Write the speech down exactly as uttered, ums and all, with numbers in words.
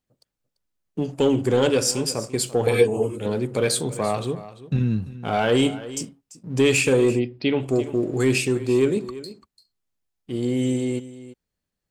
um pão grande assim, sabe? Que esse pão redondo grande, parece um vaso. Hum. Aí t- deixa ele, tira um pouco o recheio dele e